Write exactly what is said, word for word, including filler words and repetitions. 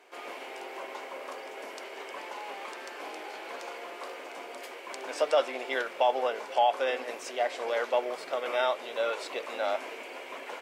And sometimes you can hear it bubbling and popping and see actual air bubbles coming out, and you know it's getting uh,